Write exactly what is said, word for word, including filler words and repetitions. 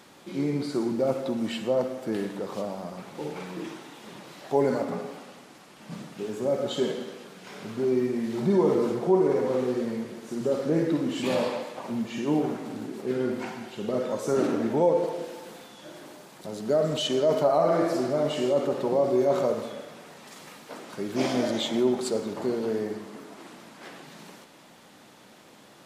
עם סעודת ומשבת ככה פה, פה למטה, בעזרת השם. ויודיעו על זה וכולי, אבל סעודת ליל ומשבת עם שיעור, ערב שבת עשרת הדיברות, אז גם שירת הארץ וגם שירת התורה ביחד חייבים איזה שיעור קצת יותר